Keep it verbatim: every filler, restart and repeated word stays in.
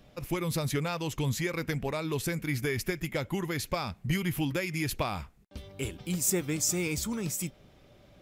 Fueron sancionados con cierre temporal los centros de estética Curve Spa, Beautiful Lady Spa. El I C B C es una institución